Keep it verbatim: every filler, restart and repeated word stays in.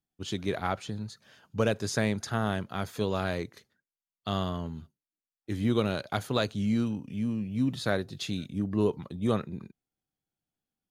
we should get options. But at the same time, I feel like um, if you're gonna, I feel like you you you decided to cheat. You blew up. You